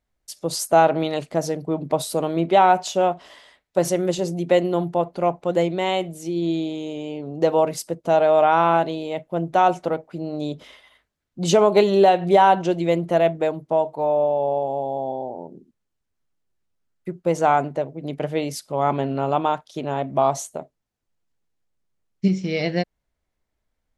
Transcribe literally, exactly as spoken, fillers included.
spostarmi nel caso in cui un posto non mi piaccia. Poi se invece dipendo un po' troppo dai mezzi, devo rispettare orari e quant'altro, e quindi diciamo che il viaggio diventerebbe un poco più pesante, quindi preferisco, amen, la macchina e basta. Sì, sì, ed è